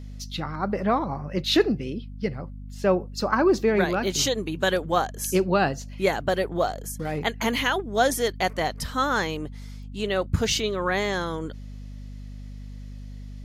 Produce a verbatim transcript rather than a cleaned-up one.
job at all. It shouldn't be, you know. So so I was very right. lucky. It shouldn't be, but it was. It was. Yeah, but it was. Right. And and how was it at that time, you know, pushing around